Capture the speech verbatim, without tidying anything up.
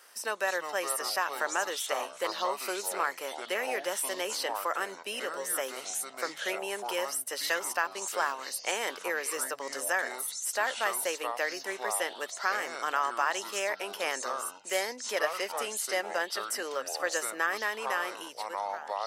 There's no better no place better to shop place for Mother's Day than Whole Foods Market. They're your destination for unbeatable savings, from premium gifts to show-stopping flowers and irresistible desserts. Start by saving thirty-three percent with Prime on all body care and candles. Then get a fifteen-stem bunch of tulips for just nine ninety-nine each with Prime.